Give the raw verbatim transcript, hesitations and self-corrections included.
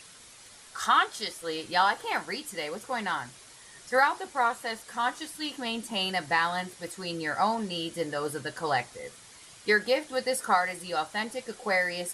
Consciously, y'all, I can't read today. What's going on? Throughout the process, consciously maintain a balance between your own needs and those of the collective. Your gift with this card is the authentic Aquarius